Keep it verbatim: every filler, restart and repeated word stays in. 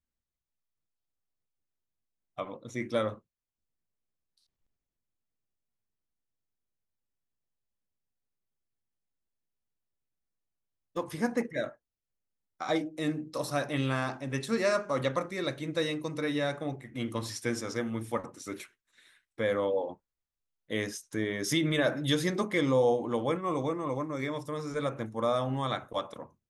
Ah, sí, claro. No, fíjate que hay, en, o sea, en la, de hecho ya, ya a partir de la quinta ya encontré ya como que inconsistencias, eh, muy fuertes, de hecho. Pero, este, sí, mira, yo siento que lo, lo bueno, lo bueno, lo bueno de Game of Thrones es de la temporada uno a la cuatro.